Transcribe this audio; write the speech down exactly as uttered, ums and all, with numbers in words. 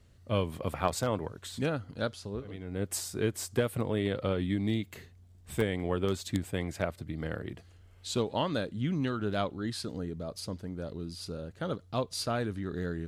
of of how sound works. Yeah, absolutely. I mean, and it's it's definitely a unique thing where those two things have to be married. So on that, you nerded out recently about something that was uh, kind of outside of your area